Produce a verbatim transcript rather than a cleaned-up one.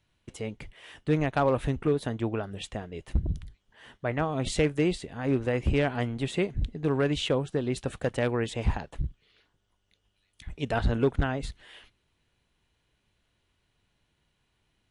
I think, doing a couple of includes, and you will understand it. By now I save this, I update here, and you see it already shows the list of categories I had. It doesn't look nice,